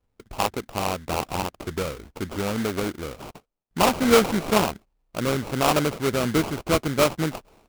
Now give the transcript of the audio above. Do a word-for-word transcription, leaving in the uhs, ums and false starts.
pocket pod dot app today to join the waitlist. Masayoshi Son, a name synonymous with ambitious tech investments,